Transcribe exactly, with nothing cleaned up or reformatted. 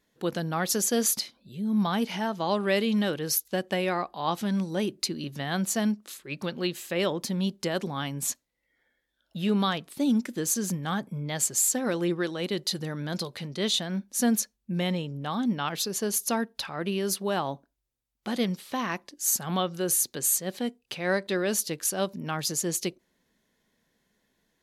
With a narcissist, you might have already noticed that they are often late to events and frequently fail to meet deadlines. You might think this is not necessarily related to their mental condition, since many non-narcissists are tardy as well. But in fact, some of the specific characteristics of narcissistic